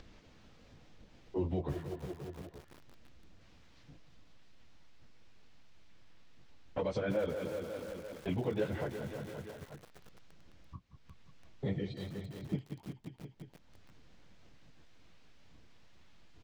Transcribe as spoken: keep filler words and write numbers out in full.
والبوكر طب اسالها لك، البوكر دي اخر حاجه.